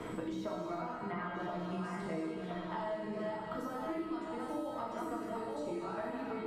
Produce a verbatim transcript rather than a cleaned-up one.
much stronger now than I used to. Because um, I pretty much, before I discovered YouTube, I only really